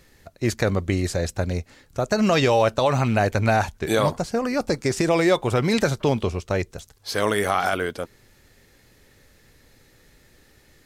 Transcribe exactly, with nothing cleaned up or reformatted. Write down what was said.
iskelmäbiiseistä, niin ajattelin, no joo, että onhan näitä nähty. Joo. Mutta se oli jotenkin, siinä oli joku se, miltä se tuntui susta itsestä? Se oli ihan älytön.